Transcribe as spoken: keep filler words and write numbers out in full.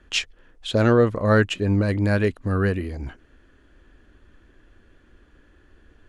Center of arch in magnetic meridian.